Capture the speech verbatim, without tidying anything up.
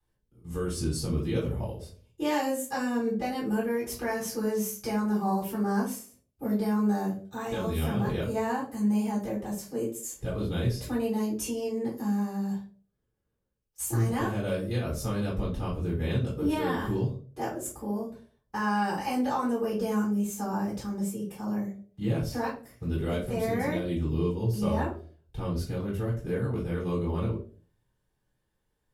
versus some of the other halls. Yes, um, Bennett Motor Express was down the hall from us, or down the aisle down the from aisle, us. Yeah. yeah, and they had their bus fleets. That was nice. twenty nineteen uh, sign up. They had a yeah sign up on top of their van. That was yeah, very cool. That was cool. Uh, and on the way down, we saw a Thomas E. Keller yes. truck. On the drive from there. Cincinnati to Louisville, saw yeah. Thomas Keller truck there with their logo on it.